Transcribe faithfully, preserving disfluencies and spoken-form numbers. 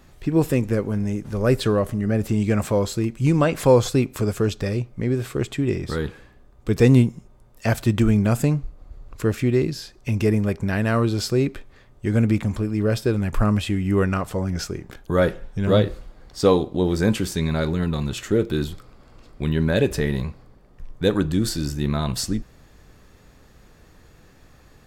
People think that when the, the lights are off and you're meditating, you're going to fall asleep. You might fall asleep for the first day, maybe the first two days. Right. But then you, after doing nothing for a few days and getting like nine hours of sleep, you're going to be completely rested. And I promise you, you are not falling asleep. Right. You know? Right. So what was interesting and I learned on this trip is when you're meditating, that reduces the amount of sleep.